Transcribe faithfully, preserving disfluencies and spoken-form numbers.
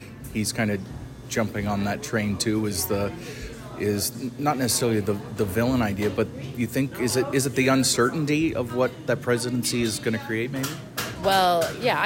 he's kind of jumping on that train too. Is the is not necessarily the the villain idea, but you think is it is it the uncertainty of what that presidency is going to create, maybe? Well, yeah.